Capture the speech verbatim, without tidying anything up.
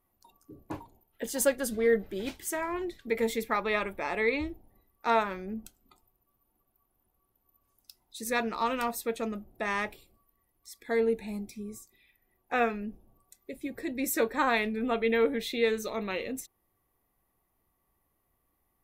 It's just like this weird beep sound because she's probably out of battery. Um, she's got an on and off switch on the back. Just pearly panties. Um, if you could be so kind and let me know who she is on my Insta.